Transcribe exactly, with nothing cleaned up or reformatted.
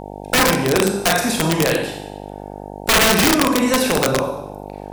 ingénieuse axée sur le numérique. Parlons de géolocalisation d'abord.